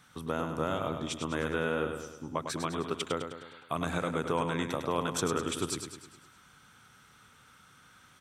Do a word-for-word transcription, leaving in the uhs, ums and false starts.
z bé em vé a když to nejede v maximální otačkách a nehrabe to a nelítá to a nepřevede do čtyřicet.